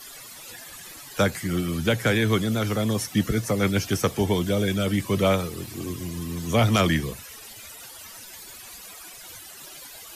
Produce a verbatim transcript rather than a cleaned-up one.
tak vďaka jeho nenažranosti predsa len ešte sa pohol ďalej na východ a zahnali ho.